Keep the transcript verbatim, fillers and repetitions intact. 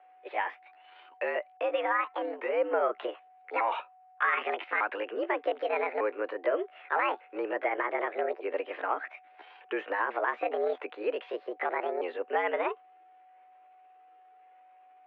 Ja. Uh, Edgar en Beumoken. Ja. Oh. Eigenlijk fatelijk niet, want ik heb je dat nog nooit moeten doen. Allee, niemand heeft mij dat nog nooit eerder gevraagd. Dus nou, voilà, de eerste keer. Ik zeg, ik kan dat niet eens opnemen, hè.